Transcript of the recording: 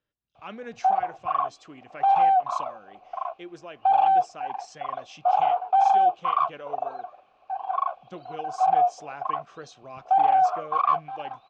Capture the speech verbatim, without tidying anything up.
I'm going to try to find this tweet. If I can't, I'm sorry. It was like Wanda Sykes saying that she can't, still can't get over the Will Smith slapping Chris Rock fiasco. And like